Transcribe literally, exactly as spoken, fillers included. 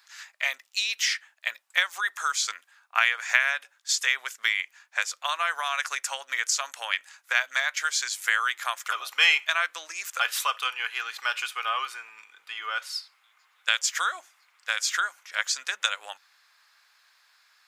And each and every person I have had stay with me has unironically told me at some point that mattress is very comfortable. That was me. And I believe that. I slept on your Helix mattress when I was in the U S That's true. That's true. Jackson did that at one point.